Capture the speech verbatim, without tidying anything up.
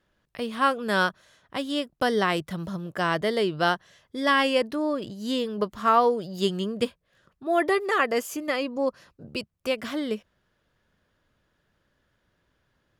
ꯑꯩꯍꯥꯛꯅ ꯑꯌꯦꯛꯄ ꯂꯥꯏ ꯊꯝꯐꯝ ꯀꯥꯗ ꯂꯩꯕ ꯂꯥꯏ ꯑꯗꯨ ꯌꯦꯡꯕꯐꯥꯎ ꯌꯦꯡꯅꯤꯡꯗꯦ, ꯃꯣꯗꯔꯟ ꯑꯥꯔꯠ ꯑꯁꯤꯅ ꯑꯩꯕꯨ ꯕꯤꯠ ꯇꯦꯛꯍꯜꯂꯤ ꯫